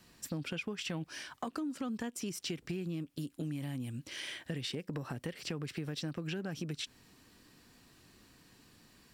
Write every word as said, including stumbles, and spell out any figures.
z tą przeszłością, o konfrontacji z cierpieniem i umieraniem. Rysiek, bohater, chciałby śpiewać na pogrzebach i być